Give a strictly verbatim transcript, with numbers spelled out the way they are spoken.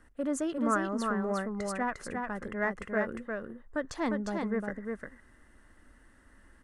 It is eight, it miles, is eight miles from Warren to Stratford, Stratford by the direct, by the direct road, road, but ten, but by, ten the by the river.